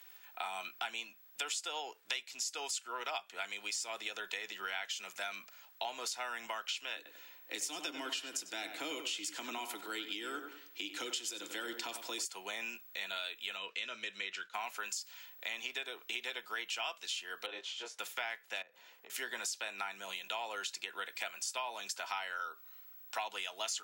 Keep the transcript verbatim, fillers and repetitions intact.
Um, I mean, they're still, they can still screw it up. I mean, we saw the other day the reaction of them almost hiring Mark Schmidt. It's not that Mark Schmidt's a bad coach. He's coming off a great year. He coaches at a very tough place to win in a, you know, in a mid-major conference, and he did a he did a great job this year. But it's just the fact that if you're going to spend nine million dollars to get rid of Kevin Stallings to hire probably a lesser